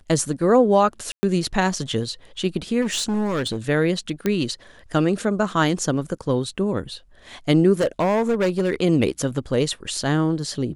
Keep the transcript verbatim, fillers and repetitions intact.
As the girl walked through these passages, she could hear snores of various degrees coming from behind some of the closed doors, and knew that all the regular inmates of the place were sound asleep.